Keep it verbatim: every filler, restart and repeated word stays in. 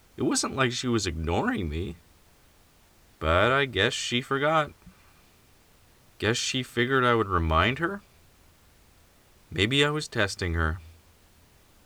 It wasn't like she was ignoring me. But I guess she forgot. Guess she figured I would remind her? Maybe I was testing her.